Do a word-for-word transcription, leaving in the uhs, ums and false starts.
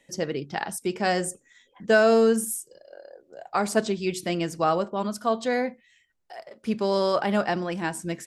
sensitivity tests, because those are such a huge thing as well with wellness culture. People, I know Emily has some experience